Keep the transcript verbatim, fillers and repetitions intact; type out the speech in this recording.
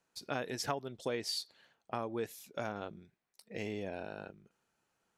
uh, is held in place uh, with um, a um,